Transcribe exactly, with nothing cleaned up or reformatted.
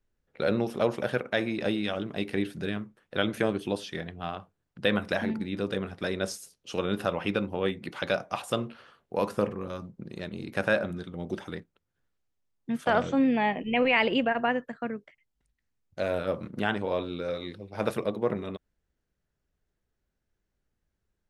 لانه في الاول وفي الاخر اي اي علم، اي كارير في الدنيا، العلم فيها ما بيخلصش يعني. ما دايما هتلاقي حاجات مم. جديده، ودايما هتلاقي ناس شغلانتها الوحيده ان هو يجيب حاجه احسن واكثر آه، يعني كفاءه من اللي موجود حاليا. انت ف اصلا ناوي على ايه بقى بعد التخرج؟ آه، يعني هو ال- ال- الهدف الاكبر ان انا